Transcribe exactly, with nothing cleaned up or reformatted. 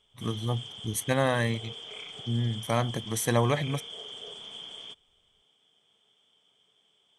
بالظبط، بس انا يعني مم، فهمتك. بس لو الواحد مثلا